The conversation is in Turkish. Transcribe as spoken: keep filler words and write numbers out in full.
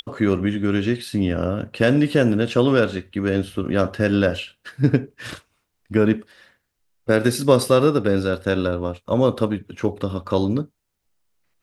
Akıyor bir göreceksin ya. Kendi kendine çalıverecek gibi enstrüman. Ya teller. Garip. Perdesiz baslarda da benzer teller var. Ama tabii çok daha kalını.